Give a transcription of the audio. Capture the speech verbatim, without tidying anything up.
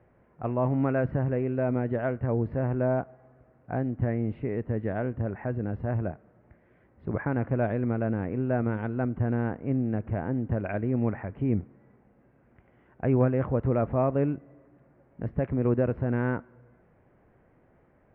اللهم لا سهل إلا ما جعلته سهلا أنت إن شئت جعلت الحزن سهلا. سبحانك لا علم لنا إلا ما علمتنا إنك أنت العليم الحكيم. أيها الإخوة الأفاضل، نستكمل درسنا